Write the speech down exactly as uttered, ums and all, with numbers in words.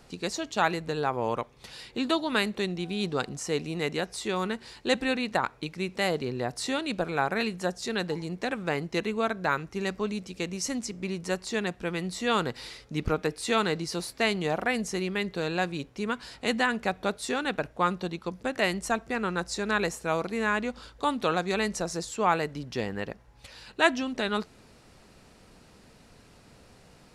politiche, sociali e del lavoro. Il documento individua in sei linee di azione le priorità, i criteri e le azioni per la realizzazione degli interventi riguardanti le politiche di sensibilizzazione e prevenzione, di protezione, di sostegno e reinserimento della vittima ed anche attuazione per quanto di competenza al Piano Nazionale Straordinario contro la violenza sessuale e di genere. La Giunta inoltre